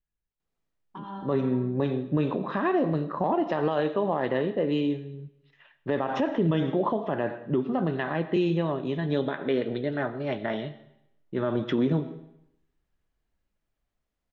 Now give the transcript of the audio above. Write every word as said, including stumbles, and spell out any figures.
À, mình mình mình cũng khá để mình khó để trả lời câu hỏi đấy, tại vì về bản chất thì mình cũng không phải là, đúng là mình làm i tê, nhưng mà ý là nhiều bạn bè của mình đang làm cái ngành này ấy, thì mà mình chú ý không.